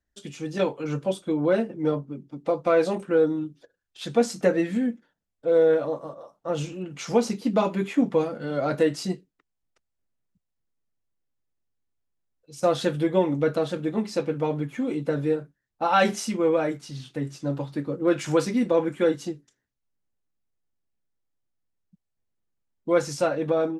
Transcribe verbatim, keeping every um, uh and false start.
Ce que tu veux dire, je pense que ouais, mais un peu p pa par exemple, hem, je sais pas si tu avais vu, heu, un un un jeu tu vois c'est qui Barbecue ou pas, heu, à Tahiti? C'est un chef de gang. Bah, tu as un chef de gang qui s'appelle Barbecue et tu avais un à Haïti, ouais, ouais, Haïti, Tahiti, n'importe quoi. Ouais, tu vois c'est qui Barbecue Haïti? Ouais, c'est ça et bah, mmh